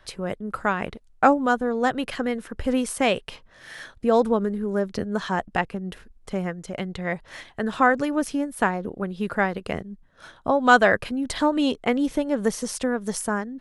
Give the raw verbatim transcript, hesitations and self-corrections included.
to it and cried, "Oh, mother, let me come in for pity's sake." The old woman who lived in the hut beckoned to him to enter, and hardly was he inside when he cried again, "Oh, mother, can you tell me anything of the sister of the sun?"